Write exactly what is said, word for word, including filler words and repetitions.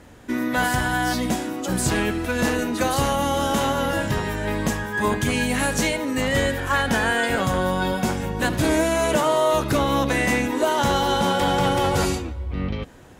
좀 슬픈 걸 포기하지는 않아요. 난 프로 고백 love.